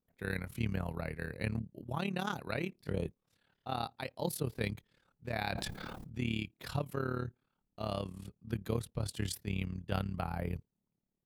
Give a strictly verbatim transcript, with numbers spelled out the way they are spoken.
and a female writer, and why not, right? Right. Uh, I also think that the cover of the Ghostbusters theme done by